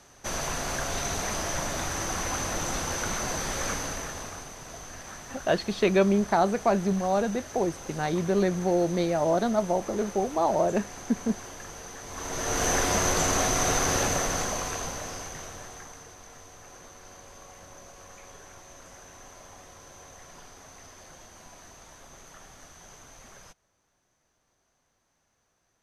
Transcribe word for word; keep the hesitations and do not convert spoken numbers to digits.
Acho que chegamos em casa quase uma hora depois, porque na ida levou meia hora, na volta levou uma hora.